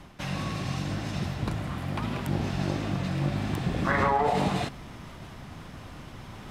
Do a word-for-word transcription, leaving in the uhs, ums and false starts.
ไม่รู้